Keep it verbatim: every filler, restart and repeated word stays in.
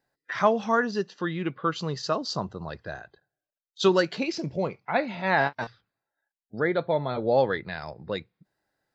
how hard is it for you to personally sell something like that? So, like, case in point, I have right up on my wall right now, like,